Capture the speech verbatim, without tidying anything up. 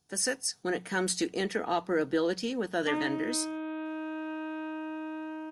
deficits when it comes to interoperability with other vendors.